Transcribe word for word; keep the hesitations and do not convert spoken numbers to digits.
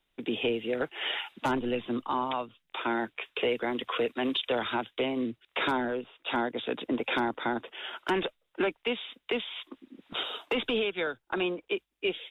behaviour, vandalism of park playground equipment. There have been cars targeted in the car park, and like this, this, this behaviour. I mean, it, if